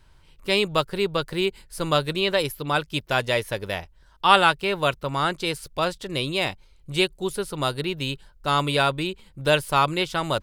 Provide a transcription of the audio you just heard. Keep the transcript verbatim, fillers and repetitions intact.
केईं बक्खरी-बक्खरी समग्रियें दा इस्तेमाल कीता जाई सकदा ऐ, हालांके वर्तमान च एह् स्पश्ट नेईं ऐ जे कुस समग्री दी कामयाबी दर सभनें शा मती ऐ।